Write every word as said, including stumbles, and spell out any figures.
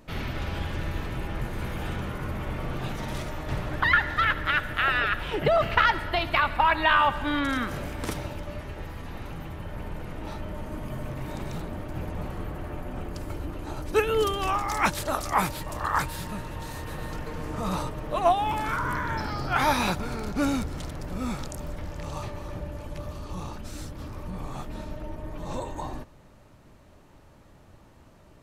Du kannst nicht davonlaufen!